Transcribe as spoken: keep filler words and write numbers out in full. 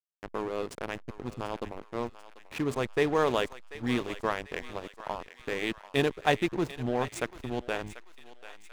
Rose, and I think with Mal DeMarco, she was like, they were like really grinding like on stage, and it, I think it was more acceptable than